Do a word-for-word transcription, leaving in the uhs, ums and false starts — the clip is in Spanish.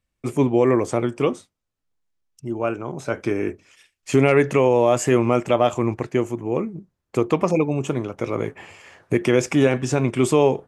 el fútbol o los árbitros, igual, ¿no? O sea que si un árbitro hace un mal trabajo en un partido de fútbol, to- todo pasa algo mucho en Inglaterra, de, de que ves que ya empiezan incluso